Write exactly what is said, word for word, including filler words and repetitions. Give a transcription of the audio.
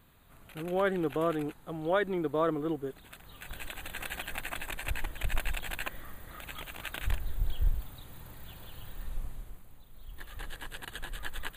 I'm widening the bottom. I'm widening the bottom a little bit.